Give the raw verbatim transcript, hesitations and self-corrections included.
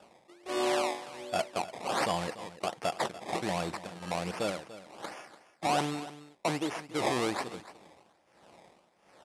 That, that side, that, that slides down the minor third. Um, on this, this is sort of